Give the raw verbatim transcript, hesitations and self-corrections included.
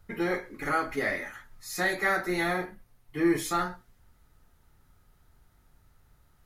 de Grand-Pierre, cinquante et un, deux cents